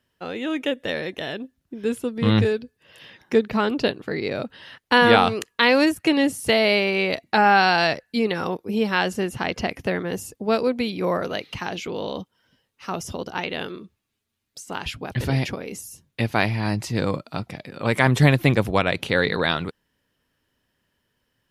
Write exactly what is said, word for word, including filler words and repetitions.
Oh, you'll get there again. This will be mm. good good content for you. Um, yeah. I was going to say, uh, you know, he has his high-tech thermos. What would be your like casual household item slash weapon if I, of choice? If I had to, okay. Like I'm trying to think of what I carry around.